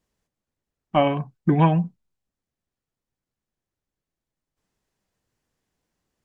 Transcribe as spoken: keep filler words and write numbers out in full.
Ờ, đúng không?